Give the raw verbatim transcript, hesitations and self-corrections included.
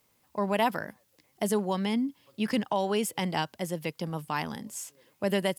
or whatever. As a woman, you can always end up as a victim of violence, whether that's